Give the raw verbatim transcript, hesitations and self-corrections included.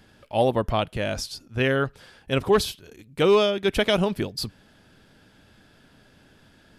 all of our podcasts there. And of course, go uh, go check out Home Field. So